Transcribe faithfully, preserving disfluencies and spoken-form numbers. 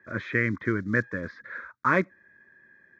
ashamed to admit this. I